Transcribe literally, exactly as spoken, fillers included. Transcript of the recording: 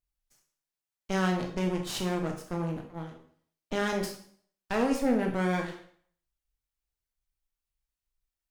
and they would share what's going on. And I always remember